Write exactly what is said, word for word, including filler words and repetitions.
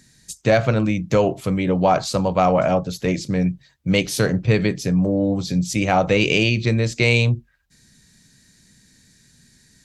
it's definitely dope for me to watch some of our elder statesmen make certain pivots and moves and see how they age in this game.